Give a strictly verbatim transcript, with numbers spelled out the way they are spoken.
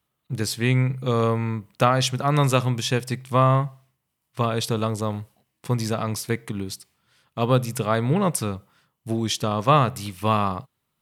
Deswegen, ähm, da ich mit anderen Sachen beschäftigt war, war ich da langsam von dieser Angst weggelöst. Aber die drei Monate, wo ich da war, die war